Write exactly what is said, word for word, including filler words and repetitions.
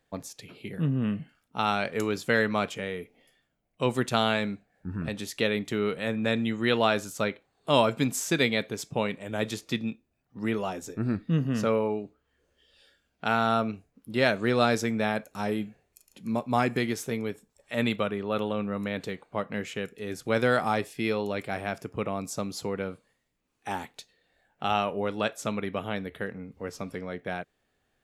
wants to hear. Mm-hmm. Uh, it was very much a overtime mm-hmm. and just getting to, and then you realize it's like, oh, I've been sitting at this point and I just didn't realize it. Mm-hmm. Mm-hmm. So, um, yeah, realizing that I, m- my biggest thing with anybody, let alone romantic partnership, is whether I feel like I have to put on some sort of act uh, or let somebody behind the curtain or something like that.